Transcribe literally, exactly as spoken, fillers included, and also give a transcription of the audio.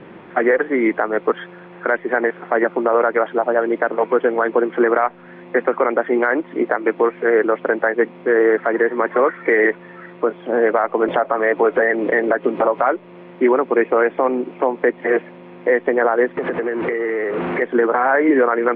ayer, i també pues, gràcies a aquesta falla fundadora que va ser la falla Benicarló, pues, enguany podem celebrar estos quaranta-cinc anys i també pues, eh, los trenta anys de, de Falleres Majors que pues, eh, va començar també pues, en, en la Junta local i bueno, per això són, són fetges eh, senyalades que se tenen que, que celebrar i donar-li una